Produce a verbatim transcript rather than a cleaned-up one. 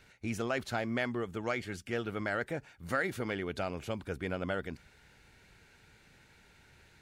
He's a lifetime member of the Writers Guild of America, very familiar with Donald Trump because being an American